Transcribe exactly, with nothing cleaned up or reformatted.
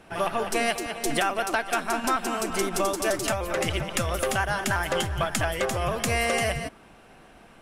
बहुगे जब तक हम जीवोगे छोड़ी दोसरा नहीं पटाई बहुगे।